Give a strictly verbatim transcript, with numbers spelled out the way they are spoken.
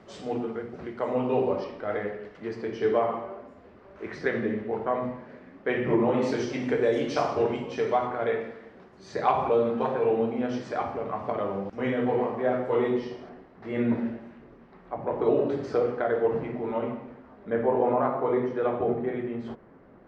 small în Republica Moldova și care este ceva extrem de important pentru noi, să știm că de aici a pornit ceva care se află în toată România și se află în afara României. Mâine vom avea colegi din aproape opt țări care vor fi cu noi. Ne vor onora colegi de la pompierii din Sud.